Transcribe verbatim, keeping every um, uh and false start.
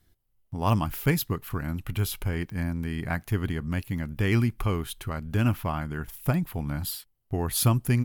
A lot of my Facebook friends participate in the activity of making a daily post to identify their thankfulness for something